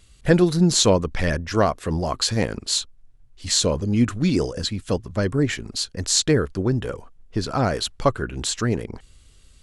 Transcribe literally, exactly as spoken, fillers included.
Pendleton saw the pad drop from Locke's hands. He saw the mute wheel as he felt the vibrations and stare at the window, his eyes puckered and straining.